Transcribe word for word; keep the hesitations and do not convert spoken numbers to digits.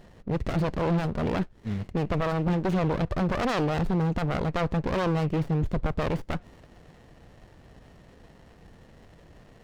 mitkä asiat on ollut hankalia. Mm. Niin tavallaan vähän kysellyt, että onko edelleen samalla tavalla, käytetäänkö edelleenkin semmoista paperista